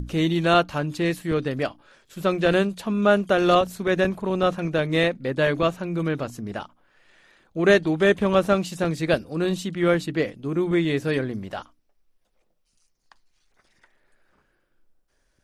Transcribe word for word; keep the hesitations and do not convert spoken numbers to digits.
개인이나 단체에 수여되며 수상자는 천만 달러 스웨덴 코로나 상당의 메달과 상금을 받습니다. 올해 노벨 평화상 시상식은 오는 십이월 십일 노르웨이에서 열립니다.